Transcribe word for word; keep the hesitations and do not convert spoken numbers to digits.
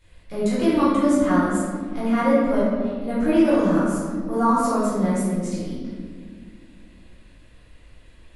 They took it home to his palace and had it put in a pretty little house with all sorts of nice things to eat.